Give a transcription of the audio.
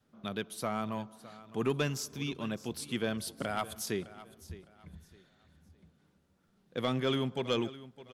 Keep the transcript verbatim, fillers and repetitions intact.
nadepsáno Podobenství o nepoctivém správci. Evangelium podle